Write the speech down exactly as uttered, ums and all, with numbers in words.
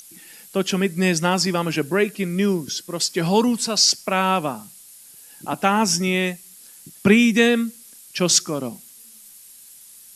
To, čo my dnes nazývame, že breaking news, proste horúca správa. A tá znie, prídem čoskoro.